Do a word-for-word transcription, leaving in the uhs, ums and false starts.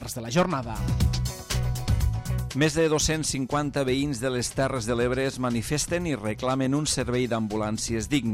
de la jornada. Més de dos-cents cinquanta veïns de les Terres de l'Ebre es manifesten i reclamen un servei d'ambulàncies digne.